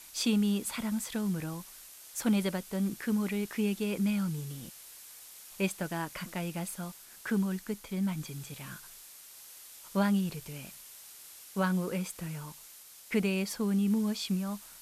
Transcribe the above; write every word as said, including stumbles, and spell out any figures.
심히 사랑스러움으로 손에 잡았던 그물을 그에게 내어미니 에스더가 가까이 가서 그물 끝을 만진지라. 왕이 이르되 왕후 에스더여, 그대의 소원이 무엇이며